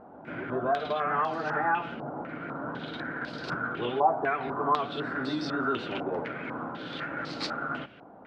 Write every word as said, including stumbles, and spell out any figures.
We've had about an hour and a half. A little luck, that will come off just as easy as this one will.